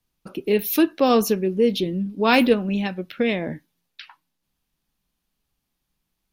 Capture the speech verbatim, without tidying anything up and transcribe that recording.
If football's a religion, why don't we have a prayer?